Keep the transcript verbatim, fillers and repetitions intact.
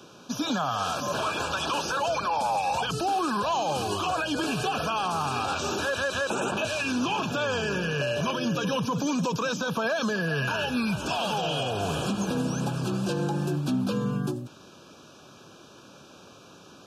cuarenta y dos cero uno de Bull Road, Cola y Ventajas. El Norte, noventa y ocho punto tres F M, con todo.